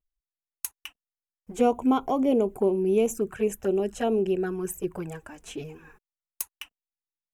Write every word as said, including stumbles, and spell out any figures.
Jok ma ogeno kuom Yesu Kristo nocham ngima mosiko nyaka chieng'.